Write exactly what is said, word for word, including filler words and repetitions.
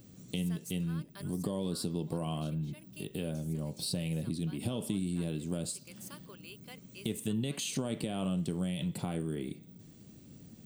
in in regardless of LeBron, uh, you know, saying that he's going to be healthy, he had his rest. If the Knicks strike out on Durant and Kyrie,